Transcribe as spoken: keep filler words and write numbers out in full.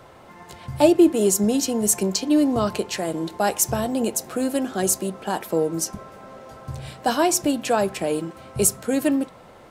A B B is meeting this continuing market trend by expanding its proven high-speed platforms. The high-speed drivetrain is proven